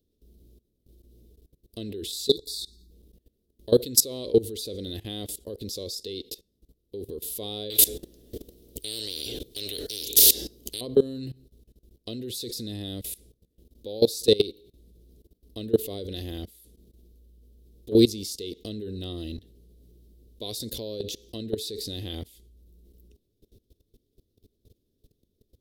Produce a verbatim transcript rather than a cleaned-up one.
under six. Arkansas over seven and a half. Arkansas State over five. Army under eight. Auburn under six and a half. Ball State under five and a half. Boise State under nine. Boston College under six and a half.